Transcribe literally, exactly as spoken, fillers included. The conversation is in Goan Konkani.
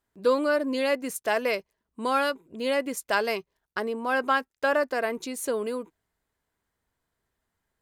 दोंगर निळे दिसताले, मळब निळें दिसतालें आनी मळबांत तरातरांचीं सवणीं